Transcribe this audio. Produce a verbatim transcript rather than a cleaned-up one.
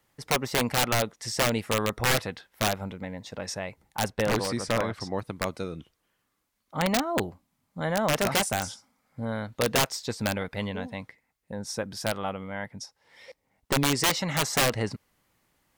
This publishing catalogue to Sony for a reported five hundred million, should I say, as Billboard reports. How is he selling for more than Bob Dylan? I know. I know. I don't that's... get that. Uh, but that's just a matter of opinion, Ooh. I think. It's said a lot of Americans. The musician has sold his